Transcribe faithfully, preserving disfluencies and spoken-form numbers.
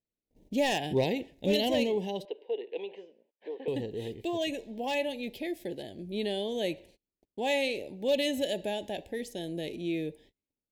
Yeah. Right? I mean, I don't like, know how else to put it. I mean, because... Go, go ahead. ahead. But, like, why don't you care for them? You know, like, why... What is it about that person that you